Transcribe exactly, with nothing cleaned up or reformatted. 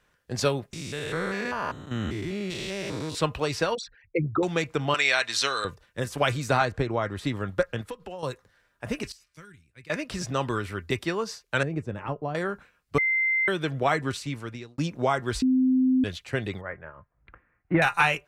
And so someplace else and go make the money I deserve. And that's why he's the highest paid wide receiver in, in football. It, I think it's thirty. Like, I think his number is ridiculous, and I think it's an outlier. But the wide receiver, the elite wide receiver, is trending right now. Yeah, I